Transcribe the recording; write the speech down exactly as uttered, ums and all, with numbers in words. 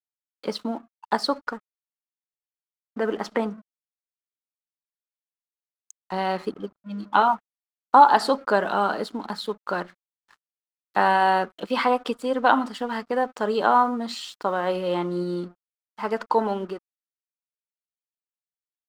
اسمه أسوكا. ده بالأسباني. آآ في إيه تاني؟ آه، آه أسُكّر آه، اسمه أسُكّر. آآ في حاجات كتير بقى متشابهة كده بطريقة مش طبيعية، يعني حاجات common جدًا.